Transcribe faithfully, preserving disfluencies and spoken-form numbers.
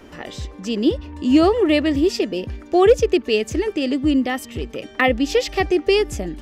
ভাস, যিনি young rebel হিসেবে পরিচিতি পেয়েছিলেন তেলুগু ইন্ডাস্ট্রিতে আর বিশেষ খ্যাতি পেয়েছেন